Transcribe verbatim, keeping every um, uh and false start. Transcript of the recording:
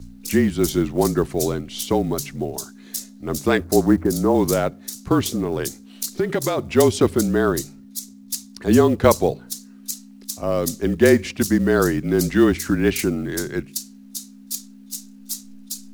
Jesus is wonderful and so much more. And I'm thankful we can know that personally. Think about Joseph and Mary, a young couple, uh, engaged to be married. And in Jewish tradition, it,